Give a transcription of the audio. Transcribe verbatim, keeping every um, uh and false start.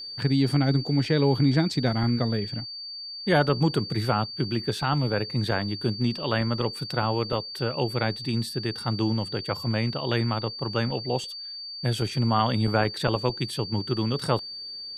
die je vanuit een commerciële organisatie daaraan kan leveren. Ja, dat moet een privaat-publieke samenwerking zijn. Je kunt niet alleen maar erop vertrouwen dat uh, overheidsdiensten dit gaan doen of dat jouw gemeente alleen maar dat probleem oplost. Hè, zoals je normaal in je wijk zelf ook iets zult moeten doen. Dat geldt